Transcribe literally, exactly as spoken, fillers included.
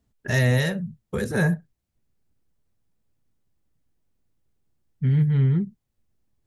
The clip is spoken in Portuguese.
É, pois é. Uhum.